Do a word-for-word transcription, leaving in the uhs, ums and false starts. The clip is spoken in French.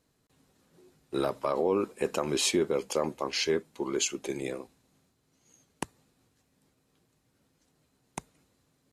La parole est à Monsieur Bertrand Pancher, pour le soutenir.